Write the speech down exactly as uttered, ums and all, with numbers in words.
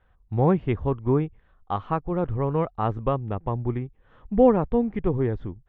মই শেষত গৈ আশা কৰা ধৰণৰ আচবাব নাপাম বুলি বৰ আতংকিত হৈ আছোঁ।